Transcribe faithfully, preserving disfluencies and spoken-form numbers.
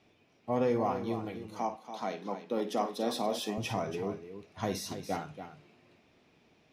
我哋還要明確題目對作者所選材料係時間